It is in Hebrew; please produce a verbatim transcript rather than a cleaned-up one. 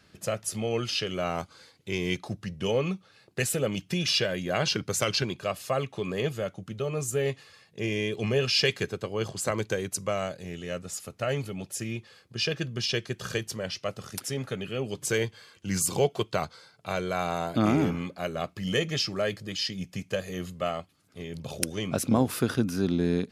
בצד שמאל של הקופידון, פסל אמיתי שהיה, של פסל שנקרא פלקונה, והקופידון הזה אה, אומר שקט. אתה רואה איך הוא שם את האצבע אה, ליד השפתיים ומוציא בשקט בשקט חץ מהשפת החיצים, כנראה הוא רוצה לזרוק אותה על, ה, אה. על הפילגש, אולי כדי שהיא תתאהב בחורים. אז מה הופך את זה ל...